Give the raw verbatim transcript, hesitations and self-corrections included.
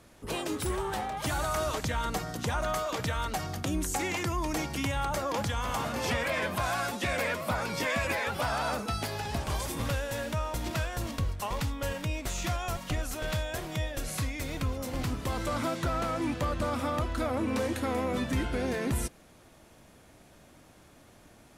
یارو جان یارو جان این سیرونی که یارو جان جرفان جرفان جرفان آمن آمن آمن ایکشا که زنی سیرون پاتا هکان پاتا هکان من کندی بس